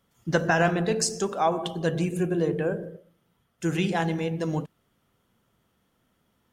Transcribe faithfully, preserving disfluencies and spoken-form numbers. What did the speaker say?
The paramedics took out the defibrillator to reanimate the motorcyclist.